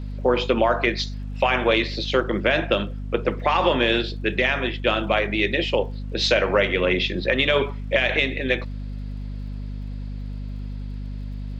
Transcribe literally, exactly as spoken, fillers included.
Of course, the markets find ways to circumvent them, but the problem is the damage done by the initial set of regulations. And you know, uh, in, in the